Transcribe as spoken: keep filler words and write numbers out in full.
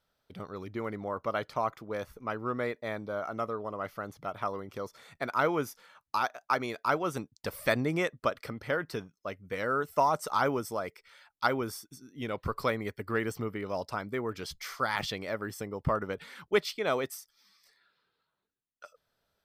I don't really do anymore, but I talked with my roommate and uh, another one of my friends about Halloween Kills, and I was, I, I mean, I wasn't defending it, but compared to like their thoughts, I was like, I was, you know, proclaiming it the greatest movie of all time. They were just trashing every single part of it, which, you know, it's,